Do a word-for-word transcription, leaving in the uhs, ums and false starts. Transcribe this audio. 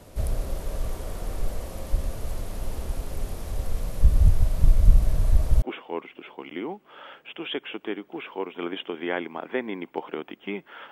Χώρους του σχολείου. Στους εξωτερικούς χώρους, δηλαδή στο διάλειμμα, δεν είναι υποχρεωτική.